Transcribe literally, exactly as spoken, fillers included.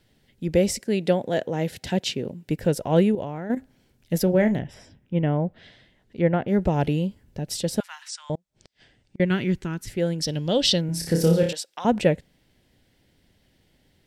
You basically don't let life touch you, because all you are is awareness. You know, you're not your body. That's just a vessel. You're not your thoughts, feelings, and emotions, because those are just objects.